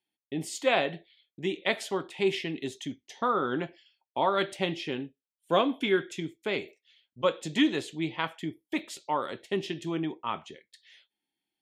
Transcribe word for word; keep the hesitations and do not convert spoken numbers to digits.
Instead, the exhortation is to turn our attention from fear to faith. But to do this, we have to fix our attention to a new object.